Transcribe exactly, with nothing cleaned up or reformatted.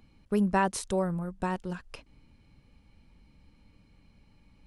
bring bad storm or bad luck.